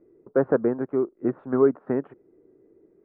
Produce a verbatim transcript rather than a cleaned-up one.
Tô percebendo que eu, esses mil e oitocentos